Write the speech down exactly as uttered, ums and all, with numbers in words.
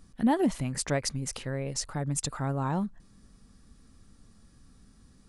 "Another thing strikes me as curious," cried Mister Carlyle.